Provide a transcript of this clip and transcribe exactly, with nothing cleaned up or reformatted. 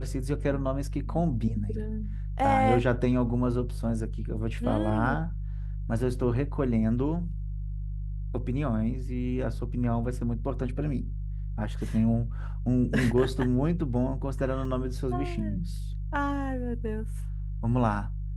parecidos, eu quero nomes que combinem. Tá? É... Eu já tenho algumas opções aqui que eu vou te falar, hum. mas eu estou recolhendo opiniões e a sua opinião vai ser muito importante para mim. Acho que você tem um, um, um gosto muito bom considerando o nome dos seus bichinhos. Ai, meu Deus. Vamos lá.